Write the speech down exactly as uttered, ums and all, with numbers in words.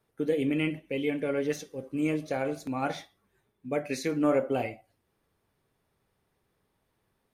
to the eminent paleontologist Othniel Charles Marsh, but received no reply.